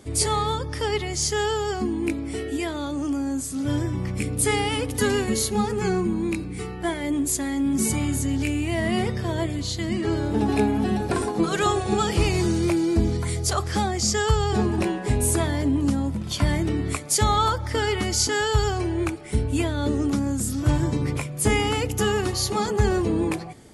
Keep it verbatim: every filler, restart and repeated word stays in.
Çok karışım, yalnızlık tek düşmanım. Ben sensizliğe karşıyım. Durum vahim, çok aşığım. Sen yokken çok karışım, yalnızlık tek düşmanım.